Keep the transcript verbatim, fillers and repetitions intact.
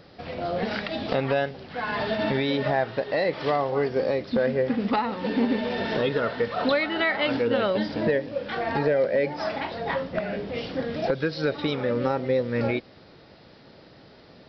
And then we have the eggs. Wow, where's the eggs? Right here. Wow. The eggs are up here. Where did our eggs Under go? The there. These are our eggs. So this is a female, not male, man.